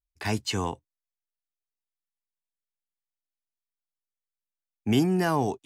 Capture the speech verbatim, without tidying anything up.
会長。みんなを